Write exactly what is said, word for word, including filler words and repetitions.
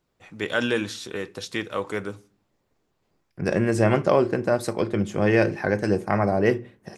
بيقلل الش- التشتيت او كده. لان زي ما انت قلت، انت نفسك قلت من شويه الحاجات اللي اتعمل عليه